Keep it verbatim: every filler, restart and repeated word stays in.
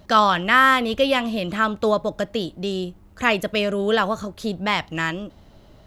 ก่อนหน้านี้ก็ยังเห็นทำตัวปกติดีใครจะไปรู้ล่ะว่าเขาคิดแบบนั้น